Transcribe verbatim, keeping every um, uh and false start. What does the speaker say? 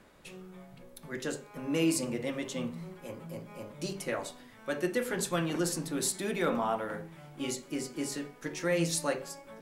were just amazing at imaging and, and, and details. But the difference when you listen to a studio monitor is, is, is it portrays like